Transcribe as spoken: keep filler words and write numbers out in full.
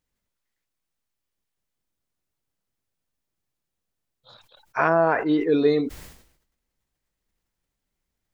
Ah, e eu lembro.